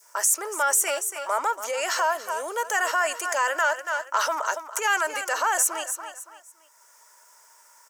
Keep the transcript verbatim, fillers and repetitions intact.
अस्मिन् मासे मम व्ययः न्यूनतरः इति कारणात् अहम् अत्यानन्दितः अस्मि।